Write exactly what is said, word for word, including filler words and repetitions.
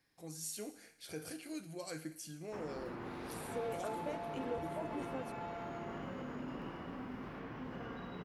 transition, je serais très curieux de voir effectivement. Euh, C'est, en fait, ils le font de façon